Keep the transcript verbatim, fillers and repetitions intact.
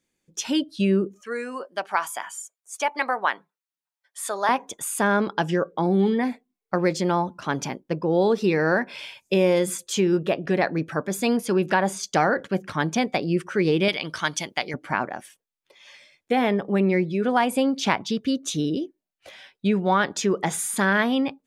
take you through the process. Step number one, select some of your own original content. The goal here is to get good at repurposing. So we've got to start with content that you've created and content that you're proud of. Then when you're utilizing ChatGPT, you want to assign